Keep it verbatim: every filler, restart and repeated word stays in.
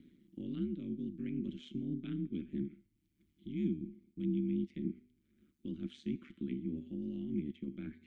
Orlando will bring but a small band with him. You, when you meet him, will have secretly your whole army at your back.